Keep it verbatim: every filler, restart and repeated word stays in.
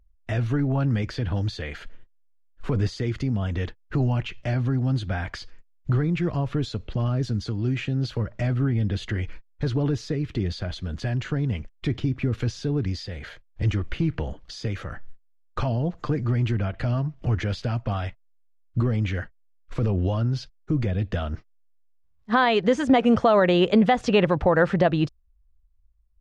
Everyone makes it home safe. For the safety-minded who watch everyone's backs, Grainger offers supplies and solutions for every industry, as well as safety assessments and training to keep your facilities safe and your people safer. Call, click Grainger dot com, or just stop by. Grainger, for the ones who get it done. Hi, this is Megan Cloherty, investigative reporter for W T O.